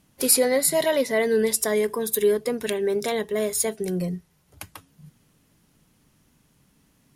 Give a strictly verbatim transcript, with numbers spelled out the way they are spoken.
Las competiciones se realizaron en un estadio construido temporalmente en la playa de Scheveningen.